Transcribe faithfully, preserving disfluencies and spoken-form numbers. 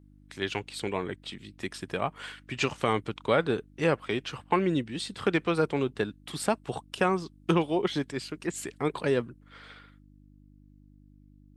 les gens qui sont dans l'activité, et cetera. Puis tu refais un peu de quad et après tu reprends le minibus, il te redépose à ton hôtel. Tout ça pour quinze euros. J'étais choqué, c'est incroyable.